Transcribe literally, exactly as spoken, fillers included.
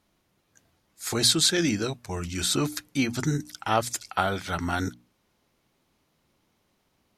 Fue sucedido por Yusuf ibn Abd al-Rahman.